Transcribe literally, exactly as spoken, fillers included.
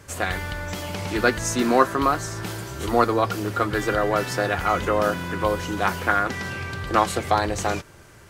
next time. If you'd like to see more from us, you're more than welcome to come visit our website at outdoor devotion dot com. You can also find us on